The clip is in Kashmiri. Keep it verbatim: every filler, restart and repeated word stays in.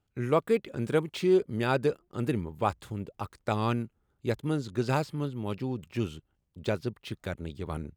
لۄکٕٹۍ أنٛدرَم چھِ میٛادٕ أنٛدرِمہِ وَتھ ہُنٛد اکھ تان یَتھ منٛز غذاہَس منٛز موجود جُز جذب چھِ کرنہٕ یِوان۔